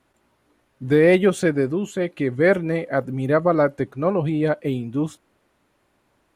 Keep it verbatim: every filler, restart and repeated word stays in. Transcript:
De ello se deduce que Verne admiraba la tecnología e industria.